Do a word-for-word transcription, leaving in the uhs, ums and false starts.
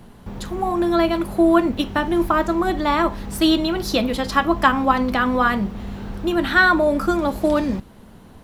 ชั่วโมงนึงอะไรกันคุณอีกแป๊บนึงฟ้าจะมืดแล้วซีนนี้มันเขียนอยู่ชัดๆว่ากลางวันกลางวันนี่มันห้าโมงครึ่งแล้วคุณ